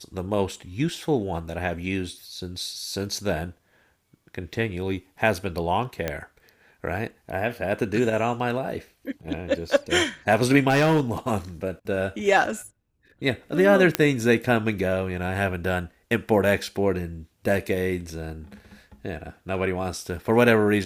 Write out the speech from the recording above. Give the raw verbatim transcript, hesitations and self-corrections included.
the most useful one that I have used since since then, continually, has been the lawn care. Right? I have had to do that all my life. It just uh, happens to be my own lawn, but uh, yes. Yeah, the oh. other things, they come and go. You know, I haven't done import-export in decades, and you know, nobody wants to, for whatever reason,